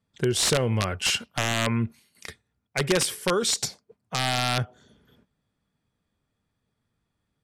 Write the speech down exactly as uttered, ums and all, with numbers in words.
There's so much. Um, I guess first, uh,